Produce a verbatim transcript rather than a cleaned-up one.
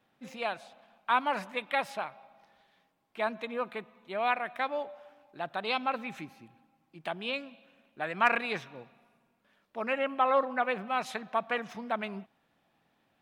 Amas de casa que han tenido que llevar a cabo la tarea más difícil y también la de más riesgo. Poner en valor una vez más el papel fundamental